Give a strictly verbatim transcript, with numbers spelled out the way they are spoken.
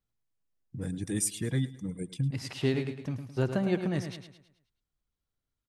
Bence de Eskişehir'e gittin mi peki? Eskişehir'e gittim. Zaten yakın Eskişehir.